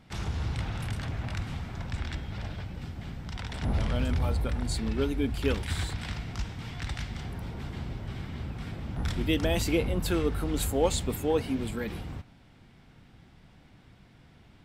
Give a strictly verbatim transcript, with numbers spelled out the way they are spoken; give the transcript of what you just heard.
Red Empire's gotten some really good kills. We did manage to get into Lacum's force before he was ready.